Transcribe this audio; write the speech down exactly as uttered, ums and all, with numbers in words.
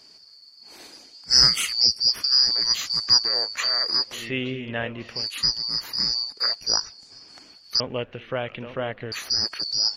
C ninety point. Don't let the frackin' frackers